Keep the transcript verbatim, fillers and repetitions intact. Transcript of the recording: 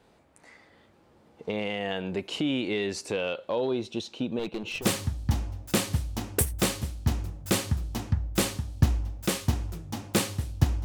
And the key is to always just keep making sure.